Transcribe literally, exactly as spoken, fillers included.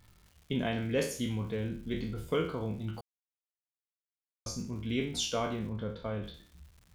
In einem Lassie-Modell wird die Bevölkerung in Kulturklassen und Lebensstadien unterteilt.